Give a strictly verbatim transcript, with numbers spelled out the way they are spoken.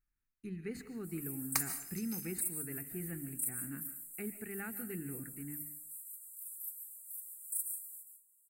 Il vescovo di Londra, primo vescovo della Chiesa anglicana, è il prelato dell'ordine.